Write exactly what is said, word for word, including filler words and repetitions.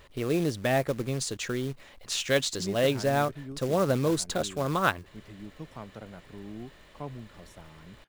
He leaned his back up against a tree and stretched his legs out till one of them most touched one of mine.